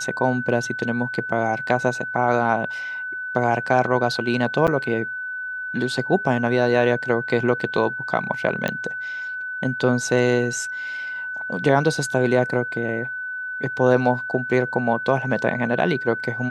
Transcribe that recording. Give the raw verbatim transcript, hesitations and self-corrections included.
se compra, si tenemos que pagar casa, se paga, pagar carro, gasolina, todo lo que lo- se ocupa en la vida diaria, creo que es lo que todos buscamos realmente. Entonces, llegando a esa estabilidad, creo que eh, podemos cumplir como todas las metas en general y creo que es un